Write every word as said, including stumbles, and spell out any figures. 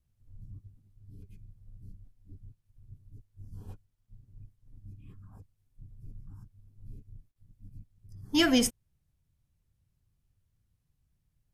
Io ho visto